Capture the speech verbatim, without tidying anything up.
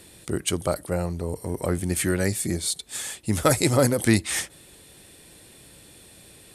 spiritual background, or, or, or even if you're an atheist, you might you might not be